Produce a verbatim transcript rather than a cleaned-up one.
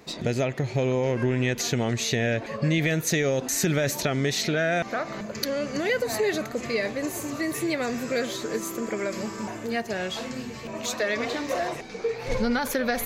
Bez alkoholu ogólnie trzymam się mniej więcej od Sylwestra, myślę. Tak? No ja to w sumie rzadko piję, więc, więc nie mam w ogóle z tym problemu. Ja też. Cztery miesiące? No na Sylwestra